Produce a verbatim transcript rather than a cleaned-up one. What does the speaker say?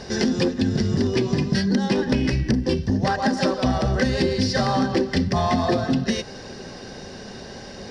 What a separation on the